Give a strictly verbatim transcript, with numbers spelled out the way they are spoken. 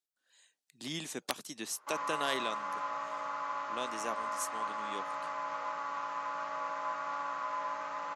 L'île fait partie de Staten Island, l'un des arrondissements de New York.